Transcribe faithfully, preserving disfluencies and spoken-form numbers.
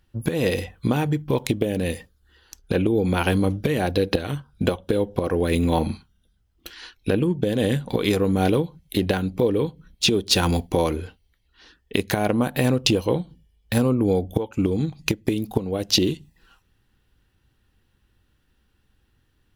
Ber ma bipoki bene Lalou omake maber adada dok pe opoto wa ingom. Lalou bene oiro malo I dan polo ci ocamo pol. I kare ma en otyeko, en olwongo gwok lum ki piny kun waci